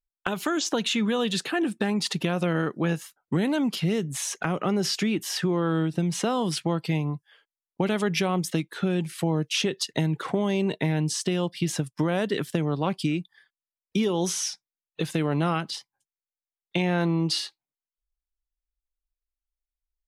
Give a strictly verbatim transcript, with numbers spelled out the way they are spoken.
At first, like, she really just kind of banged together with random kids out on the streets who were themselves working whatever jobs they could for chit and coin and stale piece of bread if they were lucky, eels if they were not. And